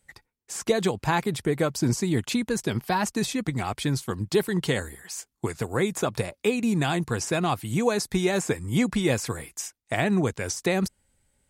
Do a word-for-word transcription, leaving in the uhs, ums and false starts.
Schedule package pickups and see your cheapest and fastest shipping options from different carriers, with rates up to eighty-nine percent off U S P S and U P S rates. And with the Stamps...